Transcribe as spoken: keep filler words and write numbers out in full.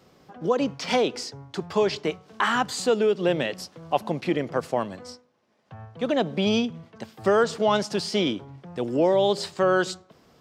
what it takes to push the absolute limits of computing performance. You're going to be the first ones to see the world's first